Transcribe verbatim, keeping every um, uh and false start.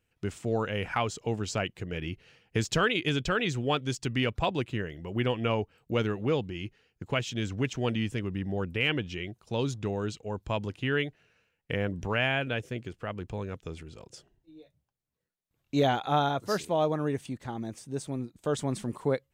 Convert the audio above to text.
before a House Oversight Committee. His attorney, his attorneys want this to be a public hearing, but we don't know whether it will be. The question is, which one do you think would be more damaging, closed doors or public hearing? And Brad, I think, is probably pulling up those results. Yeah. Uh, first of all, I want to read a few comments. This one, first one's from Quick